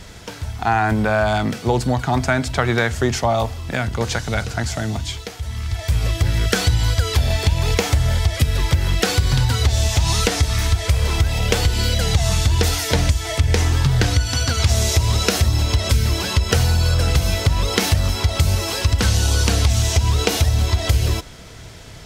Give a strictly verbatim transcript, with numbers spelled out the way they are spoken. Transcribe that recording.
and um, loads more content, thirty day free trial. Yeah, go check it out. Thanks very much.